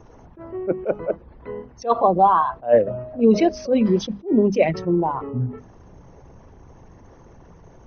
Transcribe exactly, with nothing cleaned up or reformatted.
小伙子，哎，有些词语是不能简称的。嗯